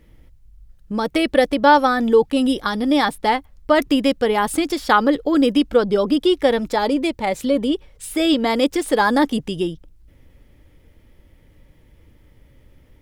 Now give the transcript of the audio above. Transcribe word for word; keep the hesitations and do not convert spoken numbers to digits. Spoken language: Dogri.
मते प्रतिभावान लोकें गी आह्नने आस्तै भर्ती दे प्रयासें च शामल होने दी प्रौद्योगिकी कर्मचारी दे फैसले दी स्हेई मैह्नें च सराह्ना कीती गेई।